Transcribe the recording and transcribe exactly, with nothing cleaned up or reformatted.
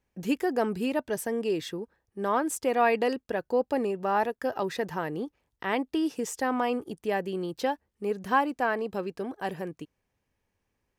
धिकगम्भीरप्रसङ्गेषु नान्स्टेरॉयडल् प्रकोपनिवारक औषधानि, एण्टी हिस्टामाइन् इत्यादीनि च निर्धारितानि भवितुम् अर्हन्ति।